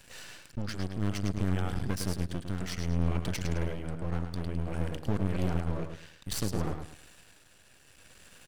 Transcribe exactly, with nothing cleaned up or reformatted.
Most már másnapján beszélgető társaimmal, testvéreimmel, barátaimmal, Kornéliával és Szabóval.